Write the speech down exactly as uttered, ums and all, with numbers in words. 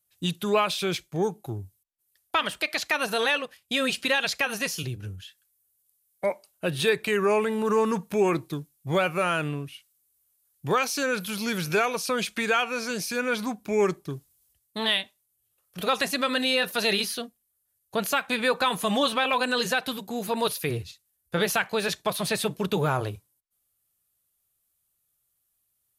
E tu achas pouco? Pá, mas porquê é que as escadas da Lelo iam inspirar as escadas desses livros? Oh, a J K Rowling morou no Porto. Bué de anos. Boas cenas dos livros dela são inspiradas em cenas do Porto. É. Portugal tem sempre a mania de fazer isso. Quando sabe que viveu cá um famoso, vai logo analisar tudo o que o famoso fez. Para ver se há coisas que possam ser sobre Portugal.